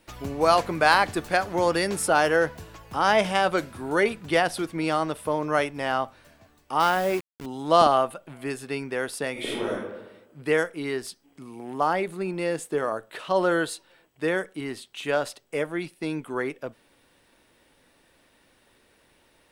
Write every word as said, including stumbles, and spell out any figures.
Welcome back to Pet World Insider. I have a great guest with me on the phone right now. I love visiting their sanctuary. There is liveliness, there are colors, there is just everything great about